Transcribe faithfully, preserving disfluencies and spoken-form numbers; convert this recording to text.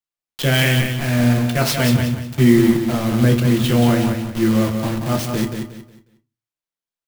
Jane and Kathleen, who uh, make me join. You are fantastic.